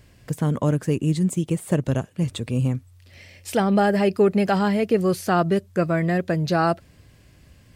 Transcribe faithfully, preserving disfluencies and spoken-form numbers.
किसान और अक्सई एजेंसी के सरबराह रह चुके हैं। इस्लामाबाद हाई कोर्ट ने कहा है कि वो साबिक गवर्नर पंजाब